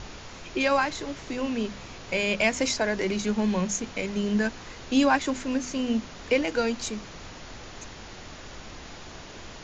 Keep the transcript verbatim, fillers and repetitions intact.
E eu acho um filme, é, essa história deles de romance é linda. E eu acho um filme, assim, elegante.